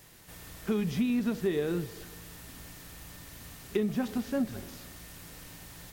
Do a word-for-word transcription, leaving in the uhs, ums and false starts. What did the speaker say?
who Jesus is in just a sentence.